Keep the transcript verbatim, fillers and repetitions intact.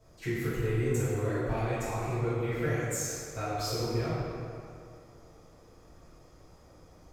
treat for Canadians everywhere by talking about New France. Uh, so yeah.